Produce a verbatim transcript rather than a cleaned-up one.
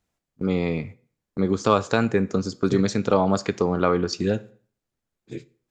me, me gusta bastante, entonces pues yo me centraba más que todo en la velocidad.